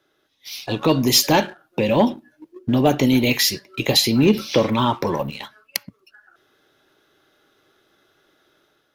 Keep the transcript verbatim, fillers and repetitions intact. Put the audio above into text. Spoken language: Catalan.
El cop d'estat, però, no va tenir èxit i Casimir tornà a Polònia.